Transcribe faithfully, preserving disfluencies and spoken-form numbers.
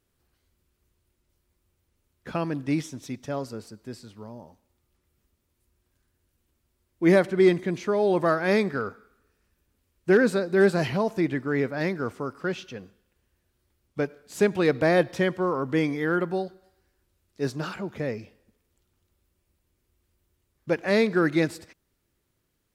Common decency tells us that this is wrong. We have to be in control of our anger. There is a, there is a healthy degree of anger for a Christian, but simply a bad temper or being irritable is not okay. But anger against